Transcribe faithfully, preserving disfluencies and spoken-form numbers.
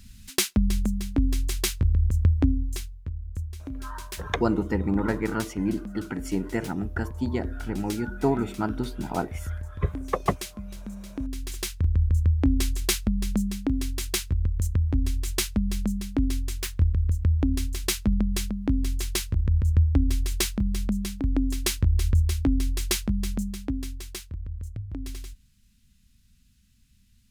Cuando terminó la guerra civil, el presidente Ramón Castilla removió todos los mandos navales.